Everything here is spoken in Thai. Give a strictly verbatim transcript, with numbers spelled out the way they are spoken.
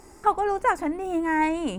เขาก็รู้จักฉันดีไง